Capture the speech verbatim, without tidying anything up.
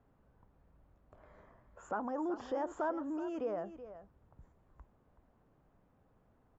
самый лучший асан в мире